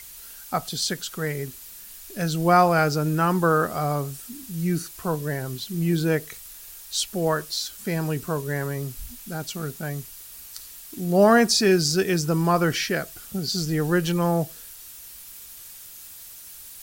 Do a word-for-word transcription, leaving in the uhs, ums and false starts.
up to sixth grade, as well as a number of youth programs, music, sports, family programming, that sort of thing. Lawrence is is the mothership. This is the original